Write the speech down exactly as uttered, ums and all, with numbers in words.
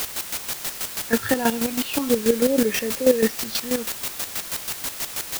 Après la révolution de velours, le château est restitué au